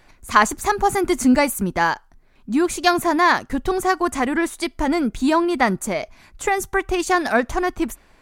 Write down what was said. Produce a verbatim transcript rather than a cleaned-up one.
사십삼 퍼센트 증가했습니다. 뉴욕시경 산하 교통사고 자료를 수집하는 비영리 단체 Transportation Alternatives